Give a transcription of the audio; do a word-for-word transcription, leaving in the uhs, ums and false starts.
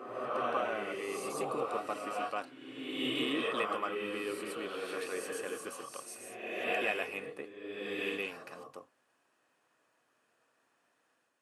sí como por participar. Y le tomaron un video que subieron en las redes sociales desde entonces. Y a la gente le encantó.